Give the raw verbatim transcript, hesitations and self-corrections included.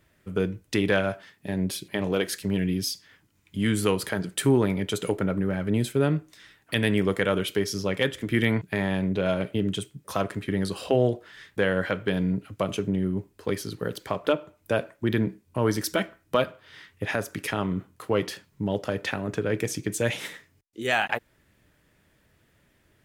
the data and analytics communities use those kinds of tooling, it just opened up new avenues for them. And then you look at other spaces like edge computing and uh, even just cloud computing as a whole. There have been a bunch of new places where it's popped up that we didn't always expect, but it has become quite multi-talented, I guess you could say. Yeah. I-